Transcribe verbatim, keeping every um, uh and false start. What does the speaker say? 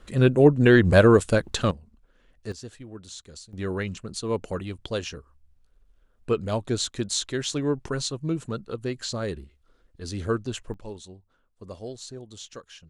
in an ordinary matter-of-fact tone, as if he were discussing the arrangements of a party of pleasure. But Malchus could scarcely repress a movement of anxiety as he heard this proposal for the wholesale destruction